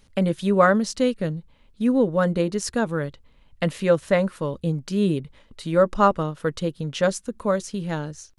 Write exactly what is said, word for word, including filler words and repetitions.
And if you are mistaken, you will one day discover it and feel thankful indeed to your papa for taking just the course he has.